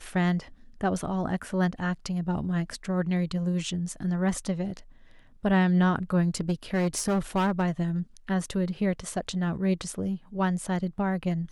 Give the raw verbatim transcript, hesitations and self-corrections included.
Friend, that was all excellent acting about my extraordinary delusions and the rest of it, but I am not going to be carried so far by them as to adhere to such an outrageously one-sided bargain.